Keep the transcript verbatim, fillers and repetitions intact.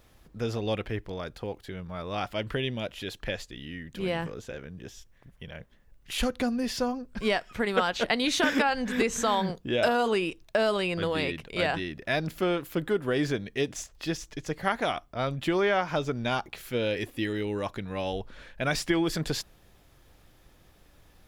there's a lot of people I talk to in my life. I pretty much just pester you twenty-four seven. Yeah. Just, you know, shotgun this song. Yeah, pretty much. And you shotgunned this song yeah. early, early in I the did, week. Yeah, I did. And for, for good reason. It's just, it's a cracker. Um, Julia has a knack for ethereal rock and roll. And I still listen to